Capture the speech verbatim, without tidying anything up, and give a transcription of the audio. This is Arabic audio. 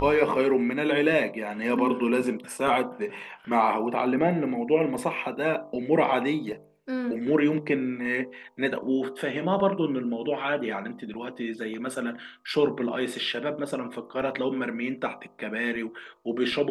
الوقاية خير من العلاج. يعني هي برضو لازم تساعد معها، وتعلمها ان موضوع المصحة ده امور عادية، امم. امور يمكن آه، ند... وتفهمها برضو ان الموضوع عادي. يعني انت دلوقتي زي مثلا شرب الايس، الشباب مثلا في القاهرة تلاقيهم مرميين تحت الكباري و- وبيشربوا